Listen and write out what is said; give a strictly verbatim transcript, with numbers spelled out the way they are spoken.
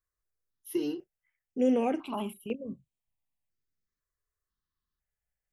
Sim. No norte, lá em cima?